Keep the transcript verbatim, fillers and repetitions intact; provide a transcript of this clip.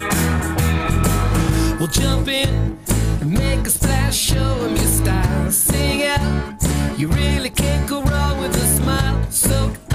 We'll jump in and make a splash, show them your style. Sing out, you really can't go wrong with a smile. So